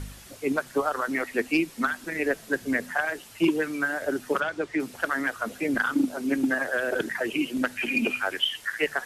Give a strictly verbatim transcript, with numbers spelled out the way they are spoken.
يمثلوا أربعمائة وثلاثين مع ثمانية آلاف وثلاثمائة حاج، فيهم الفرادى وفيهم سبعمائة وخمسين عام من الحجيج المسؤولين بالخارج.